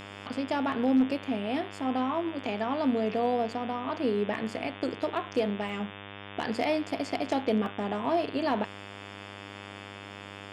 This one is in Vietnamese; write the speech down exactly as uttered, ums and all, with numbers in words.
Họ sẽ cho bạn mua một cái thẻ, sau đó cái thẻ đó là mười đô và sau đó thì bạn sẽ tự top up tiền vào. Bạn sẽ sẽ sẽ cho tiền mặt vào đó ấy. Ý là bạn